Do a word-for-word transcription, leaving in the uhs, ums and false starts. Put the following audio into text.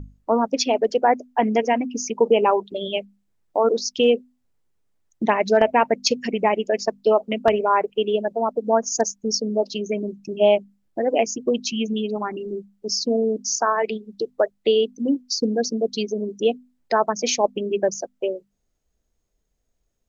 और वहां पे छह बजे बाद अंदर जाना किसी को भी अलाउड नहीं है। और उसके राजवाड़ा पे आप अच्छी खरीदारी कर सकते हो अपने परिवार के लिए, मतलब वहाँ पे बहुत सस्ती सुंदर चीजें मिलती है। मतलब ऐसी कोई चीज नहीं है जो वहाँ नहीं मिलती, सूट साड़ी दुपट्टे इतनी सुंदर सुंदर चीजें मिलती है, तो आप वहाँ से शॉपिंग भी कर सकते हो।